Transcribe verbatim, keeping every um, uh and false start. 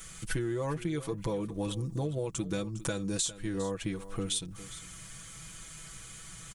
Superiority of abode was no more to them than their superiority of person.